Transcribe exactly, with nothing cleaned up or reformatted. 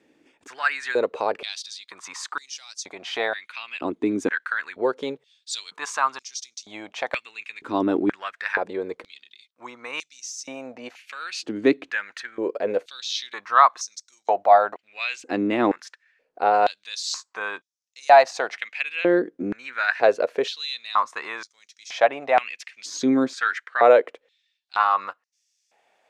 It's a lot easier than a podcast, as you can see screenshots, you can share and comment on things that are currently working. So if this sounds interesting to you, check out the link in the comment. We'd love to have you in the community. We may be seeing the first victim to and the first shoe to drop since Google Bard was announced. Uh, this the A I search competitor Neeva has officially announced that it is going to be shutting down its consumer search product. Um,